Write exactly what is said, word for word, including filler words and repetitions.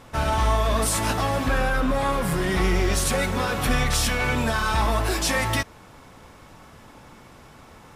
Take my picture now, check it.